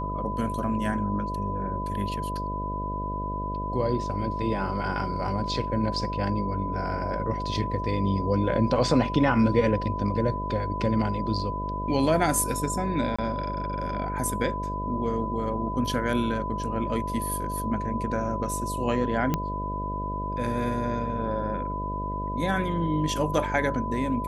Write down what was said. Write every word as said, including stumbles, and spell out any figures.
ربنا كرمني يعني وعملت كارير شيفت. كويس. عملت ايه؟ عم... عم- عملت شركة لنفسك يعني، ولا رحت شركة تاني؟ ولا انت اصلا احكي لي عن مجالك، انت مجالك بيتكلم عن ايه بالظبط؟ والله انا أس- اساسا آه، حاسبات و- و- وكنت شغال كنت شغال اي تي في في مكان كده بس صغير يعني. آه، يعني مش افضل حاجه ماديا